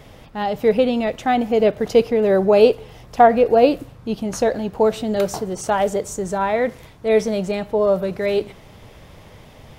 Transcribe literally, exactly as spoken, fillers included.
Uh, if you're hitting or trying to hit a particular weight, target weight, you can certainly portion those to the size that's desired. There's an example of a great